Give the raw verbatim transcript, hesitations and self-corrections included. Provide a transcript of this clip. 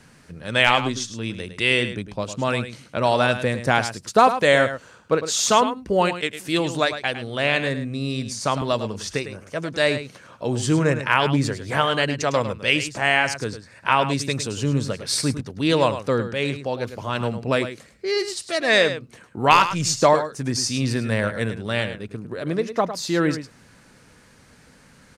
And, and they obviously, they did, big plus money and all that fantastic stuff there. But at some point, it feels like Atlanta needs some level of statement. The other day, Ozuna and Albies are yelling at each other on the base pass because Albies thinks Ozuna's like asleep at the wheel on third base. Ball gets behind home plate. It's been a rocky start to the season there in Atlanta. They could, I mean, they just dropped the series.